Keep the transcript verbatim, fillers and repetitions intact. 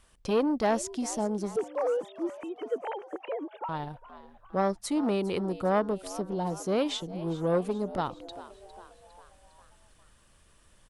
ten dusky sons of fire, while two men in the garb of civilization were roving about.